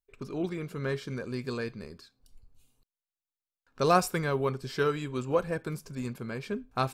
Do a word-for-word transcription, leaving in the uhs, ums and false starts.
with all the information that legal aid needs. The last thing I wanted to show you was what happens to the information after